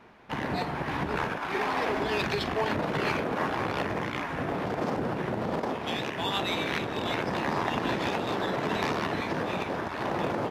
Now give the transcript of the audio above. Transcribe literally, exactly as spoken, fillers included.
You don't get a win at this point in the game. His body